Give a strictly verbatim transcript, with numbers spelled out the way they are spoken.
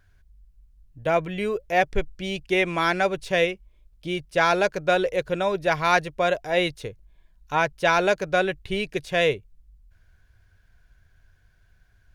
WFP के मानब छै कि चालक दल एखनहुँ जहाज पर अछि आ चालक दल ठीक छै।